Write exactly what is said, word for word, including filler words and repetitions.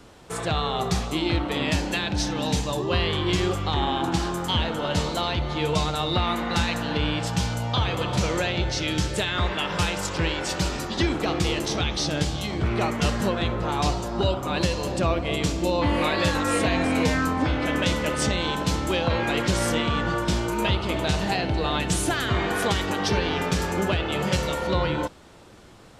Star, you'd be a natural the way you are. I would like you on a long black lead. I would parade you down the high street. You've got the attraction, you've got the pulling power. Walk my little doggy, walk my little sex doll. We can make a team, we'll make a scene. Making the headline sounds like a dream. When you hit the floor you